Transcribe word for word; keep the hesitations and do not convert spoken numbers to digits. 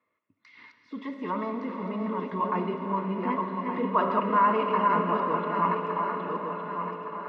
Successivamente fu venduto ai depositi per poi tornare alla Casa Sforza.